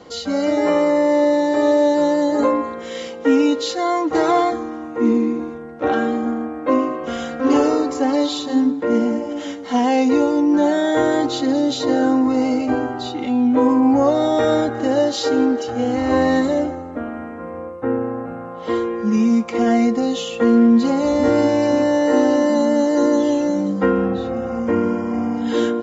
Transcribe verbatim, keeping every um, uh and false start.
见一场大雨把你留在身边，还有那阵香味进入我的心田，离开的瞬间